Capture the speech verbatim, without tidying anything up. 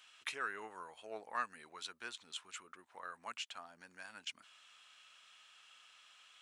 To carry over a whole army was a business which would require much time and management.